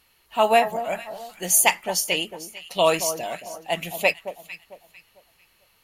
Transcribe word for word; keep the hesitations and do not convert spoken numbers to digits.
However, the sacristy, cloister and refectory